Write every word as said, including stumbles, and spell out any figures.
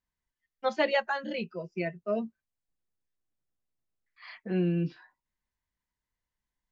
No sería tan rico, ¿cierto? Mm,